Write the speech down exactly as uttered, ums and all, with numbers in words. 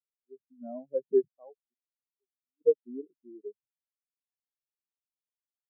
Porque senão vai ser só o dura, dura, dura.